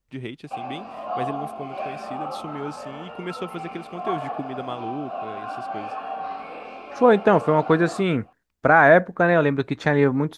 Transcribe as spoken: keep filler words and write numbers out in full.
de hate, assim, bem, mas ele não ficou muito conhecido, ele sumiu assim e começou a fazer aqueles conteúdos de comida maluca e essas coisas. Foi, então, foi uma coisa assim, pra época, né, eu lembro que tinha ali muitos